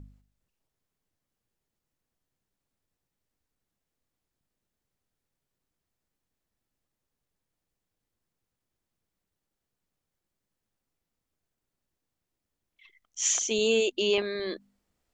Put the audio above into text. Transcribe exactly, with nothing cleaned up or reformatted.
Sí, y mm,